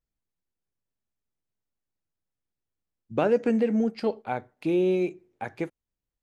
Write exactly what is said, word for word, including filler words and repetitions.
Va a depender mucho a qué, a qué